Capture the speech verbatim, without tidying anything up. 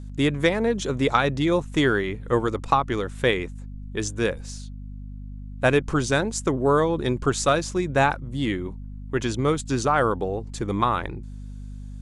The advantage of the ideal theory over the popular faith is this: that it presents the world in precisely that view which is most desirable to the mind.